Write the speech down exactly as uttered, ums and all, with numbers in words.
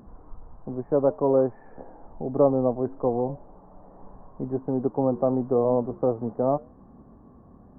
Wysiada koleś ubrany na wojskowo. Idzie z tymi dokumentami do, do strażnika.